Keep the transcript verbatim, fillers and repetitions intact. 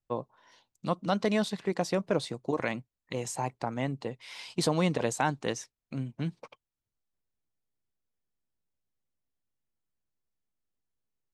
No, no han tenido su explicación, pero sí ocurren. Exactamente. Y son muy interesantes. Ujú.